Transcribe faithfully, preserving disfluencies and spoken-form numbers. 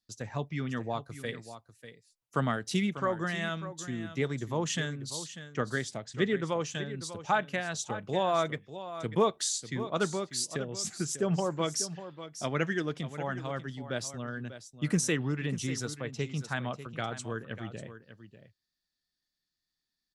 to help you in your walk of faith. From our T V program to daily devotions, to our Grace Talks video devotions, to podcasts, to our blog, to books, to other books, till still more books, uh, whatever you're looking for and however you best learn, you can stay rooted in Jesus by taking time out for God's word every day.